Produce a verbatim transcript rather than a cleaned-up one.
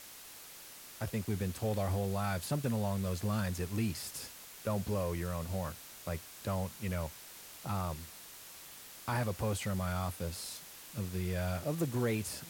I think we've been told our whole lives, something along those lines at least. Don't blow your own horn. Like, don't, you know. Um, I have a poster in my office of the uh, of the great